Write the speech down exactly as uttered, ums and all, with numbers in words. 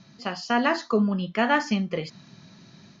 Diversas salas comunicadas entre sí.